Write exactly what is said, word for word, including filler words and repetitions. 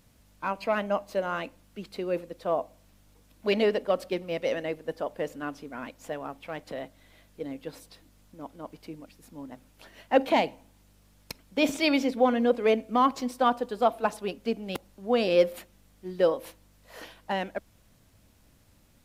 I'll try not to like be too over the top. We know that God's given me a bit of an over the top personality, right? So I'll try to, you know, just not, not be too much this morning. Okay. This series is one another in. Martin started us off last week, didn't he, with love. Um,